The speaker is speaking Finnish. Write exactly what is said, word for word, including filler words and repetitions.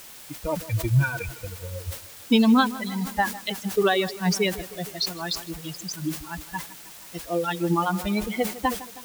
tarkempi määrittely voi olla. Niin, no mä ajattelen, että, että se tulee jostain sieltä, kun efesolaiskirjassa sanotaan, että, että ollaan Jumalan perhettä.